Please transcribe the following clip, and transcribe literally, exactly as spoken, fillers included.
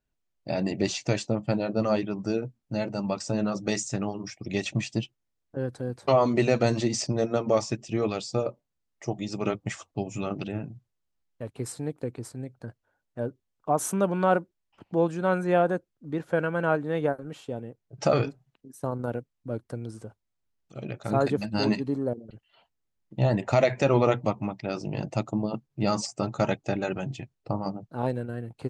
Yani Beşiktaş'tan Fener'den ayrıldığı nereden baksan en az beş sene olmuştur, geçmiştir. Evet, evet. Şu an bile bence isimlerinden bahsettiriyorlarsa çok iz bırakmış futbolculardır yani. Ya kesinlikle, kesinlikle. Ya aslında bunlar futbolcudan ziyade bir fenomen haline gelmiş yani Tabii, in- insanlara baktığımızda. öyle kanka. Sadece Yani hani futbolcu değiller yani. yani karakter olarak bakmak lazım yani. Takımı yansıtan karakterler bence. Tamamen. Aynen, aynen.